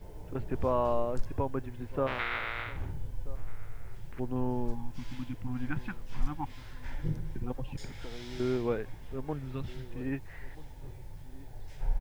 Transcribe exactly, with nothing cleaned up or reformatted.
Tu vois, c'était pas, c'était pas en mode ils faisaient ça pour nous, pour nous divertir, vraiment. C'était vraiment super sérieux, ouais, vraiment nous insulter.